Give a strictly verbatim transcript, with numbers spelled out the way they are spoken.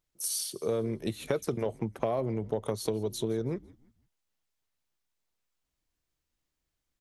Ähm, ich hätte noch ein paar, wenn du Bock hast, darüber zu reden.